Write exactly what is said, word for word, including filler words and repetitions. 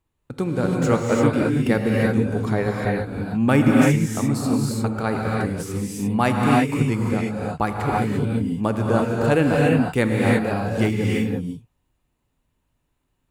ꯃꯇꯨꯡꯗ ꯇ꯭ꯔꯛ ꯑꯗꯨꯒꯤ ꯀꯦꯕꯤꯟ ꯑꯗꯨ ꯄꯣꯈꯥꯏꯔꯛꯇꯨꯅ ꯃꯩꯔꯤꯁꯤꯡ ꯑꯃꯁꯨꯡ ꯑꯀꯥꯏ ꯑꯇꯣꯏꯁꯤꯡ ꯃꯥꯏꯀꯩ ꯈꯨꯗꯤꯡꯗ ꯄꯥꯏꯊꯣꯛꯂꯝꯃꯤ, ꯃꯗꯨꯗ ꯈꯔꯅ ꯀꯦꯃꯦꯔꯥꯗ ꯌꯩꯔꯝꯃꯤ꯫